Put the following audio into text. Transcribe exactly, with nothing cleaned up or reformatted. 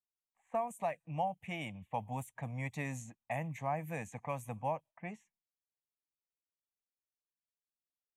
Sounds like more pain for both commuters and drivers across the board, Chris?